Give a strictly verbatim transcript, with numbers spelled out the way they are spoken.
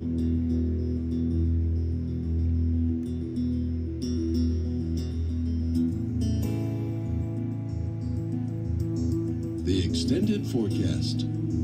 The extended forecast.